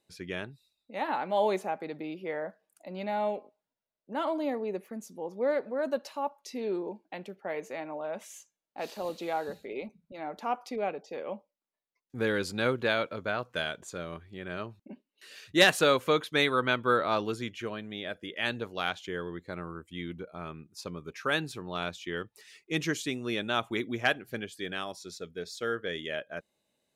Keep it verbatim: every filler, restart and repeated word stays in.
again. Yeah, I'm always happy to be here. And you know, not only are we the principals, we're we're the top two enterprise analysts at telegeography. You know, top two out of two. There is no doubt about that. So, you know. Yeah, so folks may remember uh, Lizzie joined me at the end of last year where we kind of reviewed um, some of the trends from last year. Interestingly enough, we, we hadn't finished the analysis of this survey yet at